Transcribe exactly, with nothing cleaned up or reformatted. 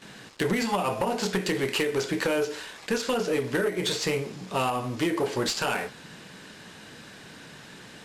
The reason why I bought this particular kit was because this was a very interesting um, vehicle for its time.